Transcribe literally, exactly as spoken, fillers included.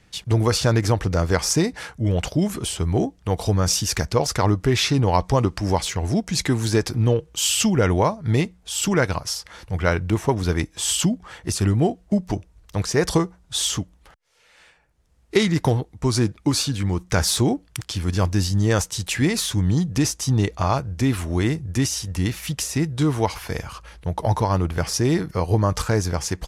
Donc voici un exemple d'un verset où on trouve ce mot, donc Romains six, quatorze, « Car le péché n'aura point de pouvoir sur vous, puisque vous êtes non sous la loi, mais sous la grâce. » Donc là, deux fois vous avez « sous » et c'est le mot « hupo ». Donc c'est être « sous ». Et il est composé aussi du mot tasso, qui veut dire désigner, instituer, soumis, destiné à, dévoué, décider, fixer, devoir faire. Donc encore un autre verset, Romains treize, verset